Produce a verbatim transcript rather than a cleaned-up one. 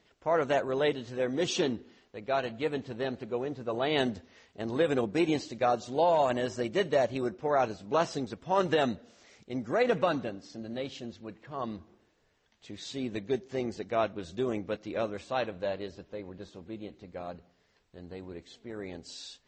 Part of that related to their mission that God had given to them to go into the land and live in obedience to God's law. And as they did that, He would pour out His blessings upon them in great abundance, and the nations would come to see the good things that God was doing. But the other side of that is that they were disobedient to God, then they would experience